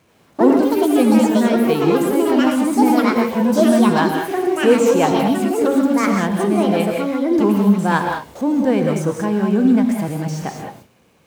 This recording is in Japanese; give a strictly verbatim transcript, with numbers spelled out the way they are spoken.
大型船に備えて養蚕が進められたこの島には兵士や建設労働者が集められ、島民は本土への疎開を余儀なくされました。